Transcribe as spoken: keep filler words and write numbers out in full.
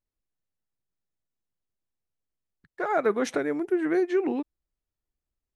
Cara, eu gostaria muito de ver de luta.